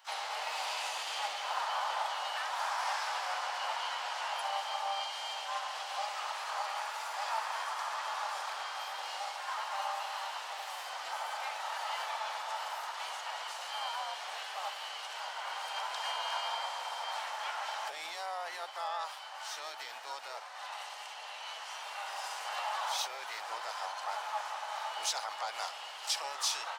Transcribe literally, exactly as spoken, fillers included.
要搭十二点多的十二点多的航班，不是航班呐、啊，车次。